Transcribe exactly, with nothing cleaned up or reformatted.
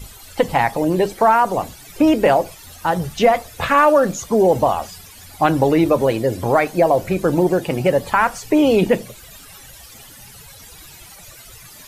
to tackling this problem. He built a jet-powered school bus. Unbelievably, this bright yellow peeper mover can hit a top speed